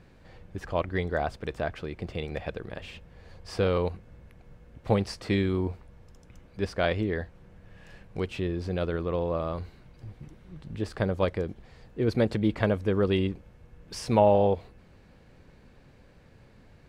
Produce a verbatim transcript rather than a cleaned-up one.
is called green grass, but it's actually containing the heather mesh. So points to this guy here, which is another little, uh, just kind of like a, it was meant to be kind of the really small